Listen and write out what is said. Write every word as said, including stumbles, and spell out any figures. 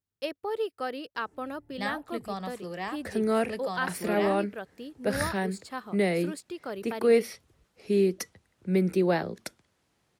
Eppori କରି ଆପଣ ପିଲାଙ୍କ ଭିତରେ cyngor athrawon bychan neu digwydd hyd mynd i weld.